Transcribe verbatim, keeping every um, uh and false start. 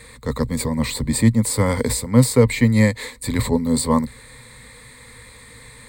Как отметила наша собеседница, эс эм эс-сообщения, телефонные звонки